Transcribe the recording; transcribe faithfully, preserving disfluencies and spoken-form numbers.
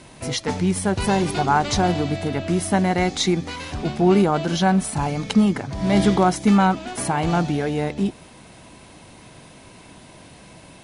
pisaca, izdavača, ljubitelja pisane reči, u Puli je održan sajam knjiga. Među gostima sajma bio je i